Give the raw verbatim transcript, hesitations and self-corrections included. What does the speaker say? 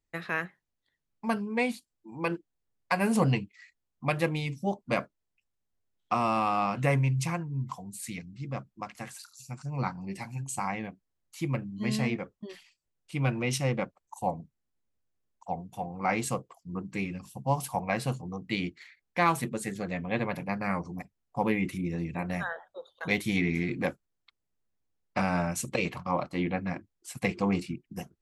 นะคะ มันไม่ มัน อันนั้นส่วนหนึ่ง มันจะมีพวกแบบ เอ่อ dimension ของเสียงที่แบบมักจะทางข้างหลังหรือทางข้างซ้ายแบบที่มันอืไม่ใช่แบบม ที่มันไม่ใช่แบบของของของไลฟ์สดของดนตรีนะเพราะของไลฟ์สดของดนตรีเก้าสิบเปอร์เซ็นต์ส่วนใหญ่มันก็จะมาจากด้านหน้าถูกไหมเพราะเวทีจะอยู่ด้านหน้าค่ะถูกค่ะเวทีหรือแบบอ่าสเตจของเราอาจจะอยู่ด้านหน้าสเตจก็เวที